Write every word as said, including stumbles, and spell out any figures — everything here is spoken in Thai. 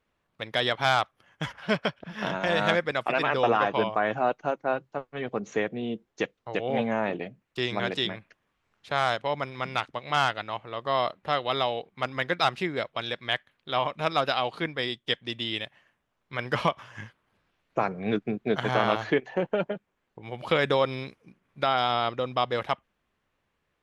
เป็นกายภาพ อ่า ให้ให้ไม่เป็นออฟฟิศซินอันนั้นอันตราโดรมก็พอยเกินไปถ้าถ้าถ้าถ้าไม่มีคนเซฟนี่เจ็บโอ้เจ็บง่ายๆเลยจริงครับจริง มันเล็บไหมใช่เพราะว่ามันมันหนักมากๆอะเนาะแล้วก็ถ้าว่าเรามันมันก็ตามชื่ออะวันเล็บแม็กแล้วถ้าเราจะเอาขึ้นไปเก็บดีๆเนี่ยมันก็ สั่นหงึกหงึกหงึกอ่ในตอนเราขึ้าน ผมผมเคยโดนดาโดนบาร์เบลทับ